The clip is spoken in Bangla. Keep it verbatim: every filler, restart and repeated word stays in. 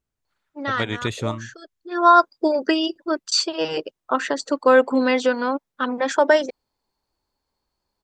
না না, মেডিটেশন? ওষুধ নেওয়া খুবই হচ্ছে অস্বাস্থ্যকর ঘুমের জন্য। আমরা সবাই